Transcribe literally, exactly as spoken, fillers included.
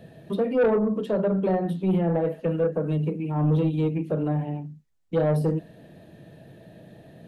सोचा कि और भी कुछ अदर प्लान्स भी हैं लाइफ के अंदर करने के भी, हाँ मुझे ये भी करना है या ऐसे भी